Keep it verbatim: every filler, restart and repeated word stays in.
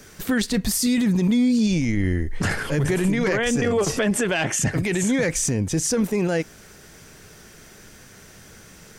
First episode of the new year. I've got a new brand accent. Brand new offensive accent. I've got a new accent. It's something like...